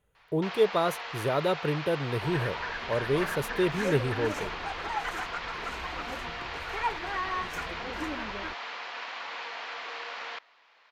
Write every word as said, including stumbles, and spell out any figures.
उनके पास ज़्यादा प्रिंटर नहीं हैं और वे सस्ते भी नहीं होते।